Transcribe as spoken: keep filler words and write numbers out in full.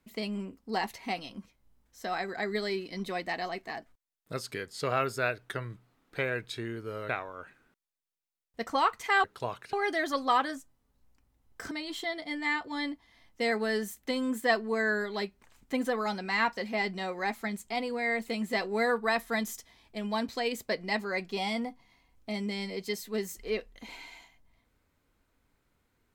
thing left hanging. So I, I really enjoyed that. I like that. That's good. So how does that compare to the tower? The clock tower, the clock tower, there's a lot of information in that one. There was things that were like things that were on the map that had no reference anywhere, things that were referenced in one place but never again. And then it just was it